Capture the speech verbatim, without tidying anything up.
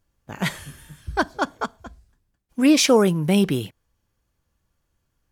Reassuring maybe.